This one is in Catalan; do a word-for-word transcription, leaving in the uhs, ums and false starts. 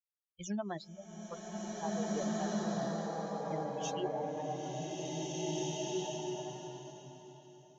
És una masia de fortificada orientada i enreixida amb